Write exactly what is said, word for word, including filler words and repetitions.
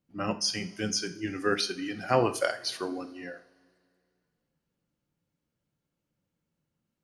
Mount Saint Vincent University in Halifax for one year.